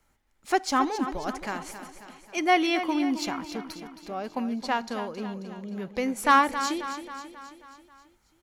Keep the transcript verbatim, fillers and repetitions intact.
facciamo un podcast. E da lì è cominciato tutto, è cominciato il mio pensarci